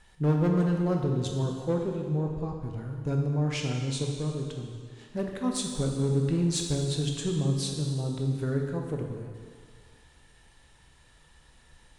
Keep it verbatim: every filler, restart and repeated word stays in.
No woman in London is more courted and more popular than the Marchioness of Brotherton, and consequently the Dean spends his two months in London very comfortably.